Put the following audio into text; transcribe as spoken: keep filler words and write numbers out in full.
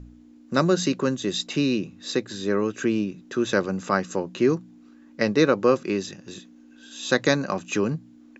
Number sequence is T six Zero three two seven five four Q and date of birth is second of June